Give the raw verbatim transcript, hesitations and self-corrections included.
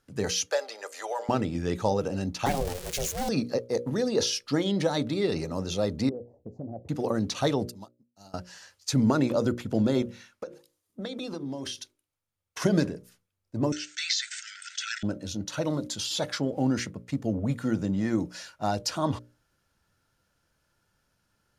their spending of your money. They call it an entitlement, which is really, a, really a strange idea. You know, this idea that somehow people are entitled to, uh, to money other people made. But maybe the most primitive, the most basic form of entitlement is entitlement to sexual ownership of people weaker than you. Uh, Tom